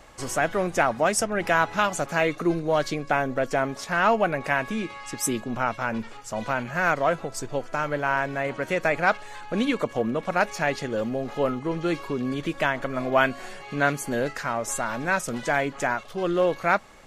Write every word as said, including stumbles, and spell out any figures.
สดสายตรงจาก Voice of America ภาคภาษาไทยกรุงวอชิงตันประจำเช้าวันอังคารที่สิบสี่กุมภาพันธ์สองพันห้าร้อยหกสิบหกตามเวลาในประเทศไทยครับวันนี้อยู่กับผมนพรัตน์ชัยเฉลิมมงคลร่วมด้วยคุณนิติการกำลังวันนำเสนอข่าวสารน่าสนใจจากทั่วโลกครับ